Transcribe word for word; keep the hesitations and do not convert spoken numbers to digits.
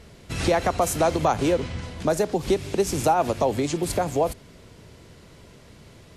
que é a capacidade do Barreiro, mas é porque precisava, talvez, de buscar votos.